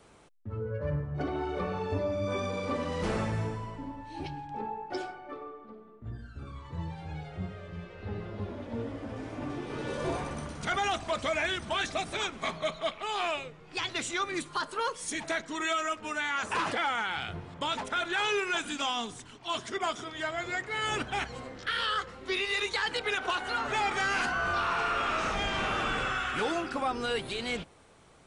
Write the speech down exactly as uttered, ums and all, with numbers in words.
Temel atma töreyi başlasın. Yerleşiyor muyuz patron? Site kuruyorum buraya, site. Materyal rezidans. Akın akın gelecekler. Aa, birileri geldi bile patron. Nerede? Yoğun kıvamlı yeni